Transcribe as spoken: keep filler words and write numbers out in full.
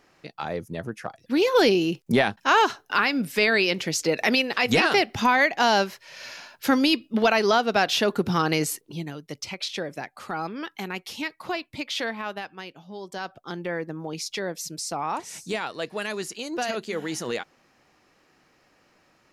I've never tried it. Really? Yeah. Oh, I'm very interested. I mean, I think yeah. that part of, for me, what I love about Shokupan is, you know, the texture of that crumb. And I can't quite picture how that might hold up under the moisture of some sauce. Yeah. Like when I was in but, Tokyo recently,